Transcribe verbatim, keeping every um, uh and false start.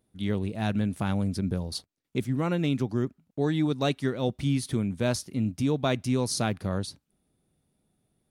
yearly admin, filings, and bills. If you run an angel group, or you would like your L Ps to invest in deal-by-deal sidecars,